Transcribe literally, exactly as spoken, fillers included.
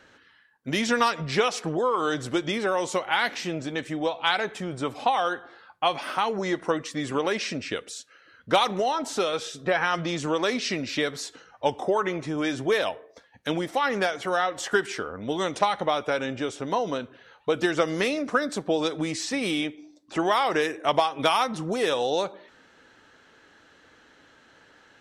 And these are not just words, but these are also actions and, if you will, attitudes of heart of how we approach these relationships. God wants us to have these relationships according to his will. And we find that throughout Scripture. And we're going to talk about that in just a moment. But there's a main principle that we see throughout it about God's will.